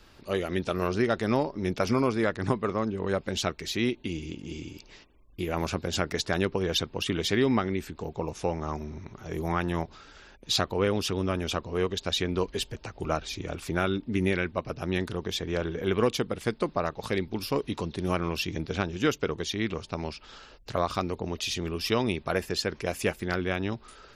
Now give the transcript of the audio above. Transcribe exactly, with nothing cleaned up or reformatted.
Oiga, mientras nos diga que no, mientras no nos diga que no, perdón, yo voy a pensar que sí y, y, y vamos a pensar que este año podría ser posible. Sería un magnífico colofón a un, a digo, un año Xacobeo, un segundo año Xacobeo que está siendo espectacular. Si al final viniera el Papa también, creo que sería el, el broche perfecto para coger impulso y continuar en los siguientes años. Yo espero que sí, lo estamos trabajando con muchísima ilusión y parece ser que hacia final de año